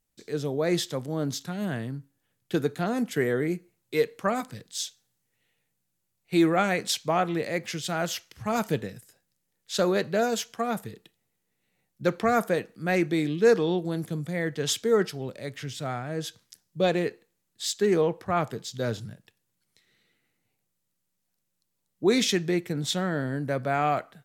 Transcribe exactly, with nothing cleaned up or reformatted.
is a waste of one's time. To the contrary, it profits. He writes, bodily exercise profiteth. So it does profit. The profit may be little when compared to spiritual exercise, but it still profits, doesn't it? We should be concerned about